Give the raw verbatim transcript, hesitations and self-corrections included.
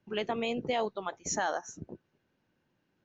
completamente automatizadas.